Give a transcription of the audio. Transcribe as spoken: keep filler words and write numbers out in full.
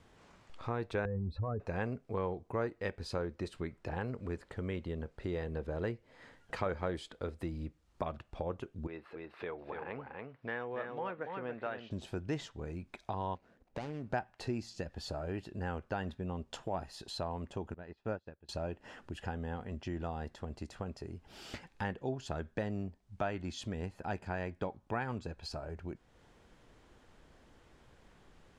Hi James, hi Dan. Well, great episode this week, Dan, with comedian Pierre Novelli, co-host of the Bud Pod with, with Phil Wang. Wang. Now, uh, now my, uh, recommendations my recommendations for this week are Dane Baptiste's episode. Now, Dane's been on twice, so I'm talking about his first episode, which came out in July twenty twenty, and also Ben Bailey Smith, aka Doc Brown's episode, which